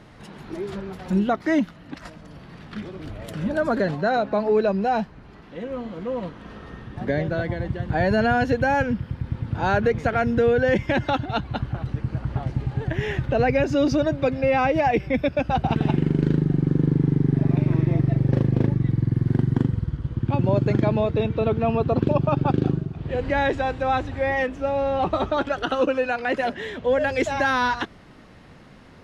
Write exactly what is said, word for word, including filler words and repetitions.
Ang laki. Yan na maganda, pang ulam na. Ayun, ano. Galing talaga na dyan. Ayan na naman si Dan. Adik sa kanduli. Talagang susunod pag niyaya eh. Kamoteng kamote yung tunog ng motor mo. Yan guys, ang tuwa si Enzo. Nakahuli ng kanyang unang isda.